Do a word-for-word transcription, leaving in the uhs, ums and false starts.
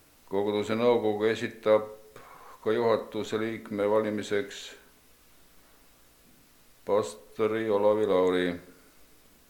Koguduse nõukogu esitab ka juhatuse liikme valimiseks pastori Olavi Lauri.